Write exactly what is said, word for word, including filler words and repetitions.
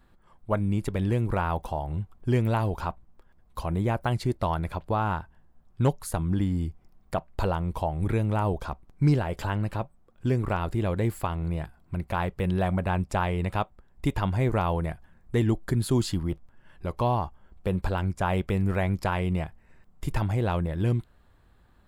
วันนี้จะเป็นเรื่องราวของเรื่องเล่าครับขออนุญาตตั้งชื่อตอนนะครับว่านกสำลีกับพลังของเรื่องเล่าครับมีหลายครั้งนะครับเรื่องราวที่เราได้ฟังเนี่ยมันกลายเป็นแรงบันดาลใจนะครับที่ทำให้เราเนี่ยได้ลุกขึ้นสู้ชีวิตแล้วก็เป็นพลังใจเป็นแรงใจเนี่ยที่ทำให้เราเนี่ยเริ่ม